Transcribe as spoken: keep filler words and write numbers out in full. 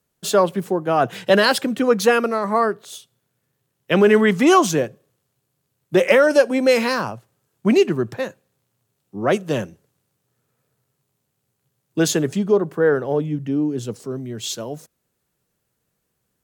ourselves before God and ask him to examine our hearts. And when he reveals it, the error that we may have, we need to repent right then. Listen, if you go to prayer and all you do is affirm yourself,